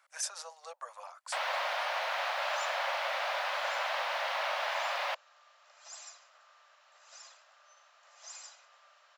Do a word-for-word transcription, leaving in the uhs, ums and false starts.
This is a LibriVox.